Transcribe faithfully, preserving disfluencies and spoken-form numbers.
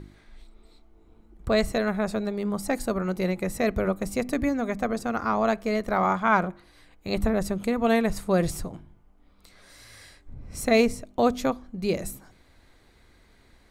Puede ser una relación del mismo sexo, pero no tiene que ser. Pero lo que sí estoy viendo es que esta persona ahora quiere trabajar en esta relación. Quiere poner el esfuerzo. seis, ocho, diez.